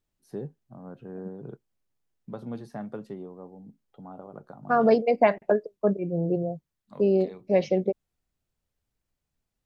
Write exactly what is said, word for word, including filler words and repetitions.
से। और बस मुझे सैंपल चाहिए होगा, वो तुम्हारा वाला काम आ हाँ, वही जाएगा। मैं सैंपल तुमको दे दूंगी मैं, कि ओके ओके। फ्रेशर के।